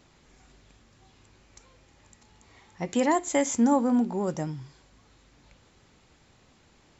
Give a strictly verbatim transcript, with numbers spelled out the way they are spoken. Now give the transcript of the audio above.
операция с новым годом